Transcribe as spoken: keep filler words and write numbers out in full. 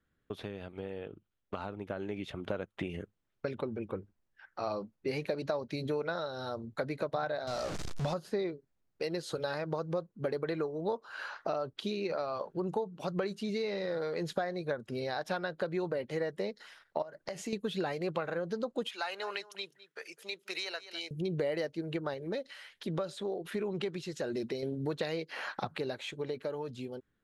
से हमें बाहर निकालने की क्षमता रखती हैं। बिल्कुल बिल्कुल। अ, यही कविता होती है जो ना कभी कभार बहुत से मैंने सुना है बहुत बहुत बड़े बड़े लोगों को अ, कि अ, उनको बहुत बड़ी चीजें इंस्पायर नहीं करती हैं। अचानक कभी वो बैठे रहते हैं और ऐसी ही कुछ लाइनें पढ़ रहे होते हैं तो कुछ लाइनें उन्हें इतनी इतनी प्रिय लगती हैं, इतनी बैठ जाती है उनके माइंड में कि बस वो फिर उनके पीछे चल देते हैं। वो चाहे आपके लक्ष्य को लेकर हो, जीवन